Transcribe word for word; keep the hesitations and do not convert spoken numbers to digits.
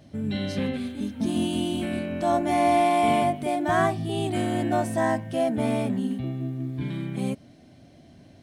息止めて真昼の裂け目に